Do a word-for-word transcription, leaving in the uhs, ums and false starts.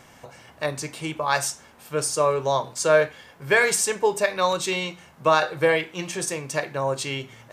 and to keep ice for so long. So very simple technology, but very interesting technology.